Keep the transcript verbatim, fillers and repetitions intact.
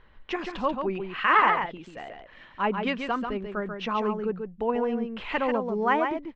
"Just hope we had," he said. "I'd give something for a jolly good boiling kettle of lead."